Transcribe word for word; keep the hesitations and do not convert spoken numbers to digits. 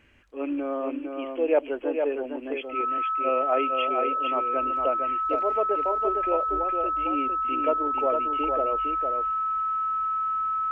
în, în istoria prezenței românești aici, aici în Afganistan. E vorba de faptul că oaspeții din cadrul coaliției care au